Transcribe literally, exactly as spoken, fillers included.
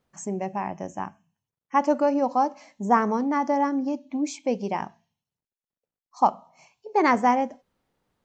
تقسیم بپردازم. حتی گاهی اوقات زمان ندارم یه دوش بگیرم. خب این به نظرت